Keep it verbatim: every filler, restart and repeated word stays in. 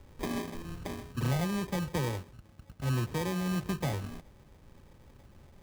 Radio Salcedo, emisora municipal.